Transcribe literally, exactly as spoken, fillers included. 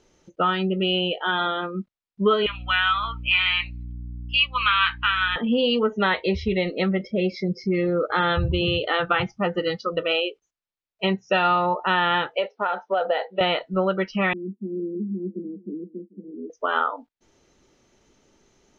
It's going to be um, William Wells, and he will not. Uh, he was not issued an invitation to um, the uh, vice presidential debates, and so uh, it's possible that that the Libertarian as well.